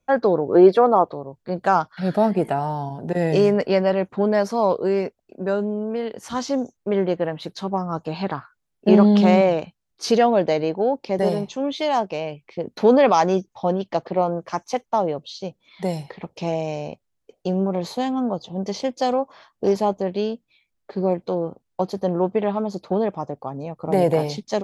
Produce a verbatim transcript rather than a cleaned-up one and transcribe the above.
살도록, 의존하도록. 그러니까 대박이다. 이, 네. 얘네를 보내서 의, 몇 밀, 사십 밀리그램씩 처방하게 해라. 음, 이렇게 지령을 내리고 걔들은 네. 충실하게 그 돈을 많이 버니까 그런 가책 따위 없이 네. 그렇게 임무를 수행한 거죠. 근데 실제로 의사들이 그걸 또 어쨌든 로비를 하면서 돈을 받을 거 아니에요. 그러니까 네네. 실제로